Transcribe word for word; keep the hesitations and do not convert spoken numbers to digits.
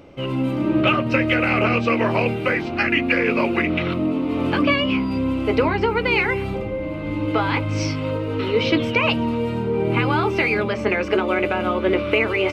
I'll take an outhouse over home base any day of the week. Okay, the door's over there. But you should stay. How else are your listeners going to learn about all the nefarious